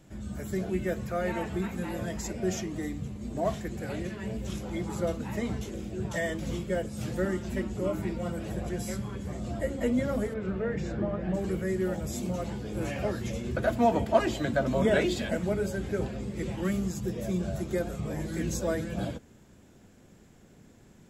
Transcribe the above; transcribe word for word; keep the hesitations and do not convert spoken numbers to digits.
I think we got tired of beating in an exhibition game. Mark could tell you, he was on the team, and he got very ticked off. He wanted to just, and, and you know, he was a very smart motivator and a smart uh, coach. But that's more of a punishment than a motivation. Yeah, and what does it do? It brings the team together. It's like